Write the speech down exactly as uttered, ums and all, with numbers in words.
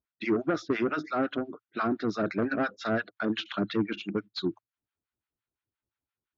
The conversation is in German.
Die Oberste Heeresleitung plante seit längerer Zeit einen strategischen Rückzug.